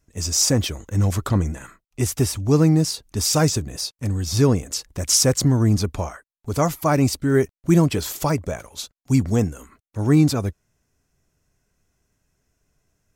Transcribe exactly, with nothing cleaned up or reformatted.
is essential in overcoming them. It's this willingness, decisiveness, and resilience that sets Marines apart. With our fighting spirit, we don't just fight battles, we win them. Marines are the